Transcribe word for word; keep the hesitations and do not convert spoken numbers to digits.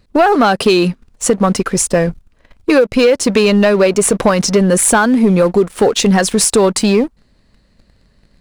"Well, Marquis," said Monte Cristo, "you appear to be in no way disappointed in the son whom your good fortune has restored to you."